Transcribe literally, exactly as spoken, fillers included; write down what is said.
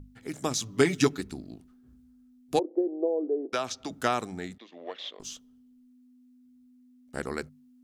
es más bello que tú. ¿Por qué no le das tu carne y tus huesos? Pero le